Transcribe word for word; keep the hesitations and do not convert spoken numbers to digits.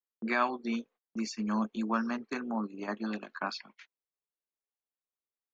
Gaudí diseñó igualmente el mobiliario de la casa.